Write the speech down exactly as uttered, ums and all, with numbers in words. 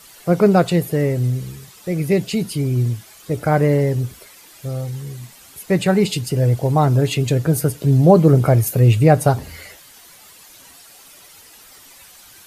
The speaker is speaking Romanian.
făcând aceste exerciții pe care specialiștii ți le recomandă și încercând să schimbi modul în care îți trăiești viața,